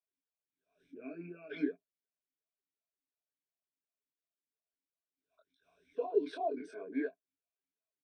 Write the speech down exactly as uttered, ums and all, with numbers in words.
いやいやいや。そうそうですよね。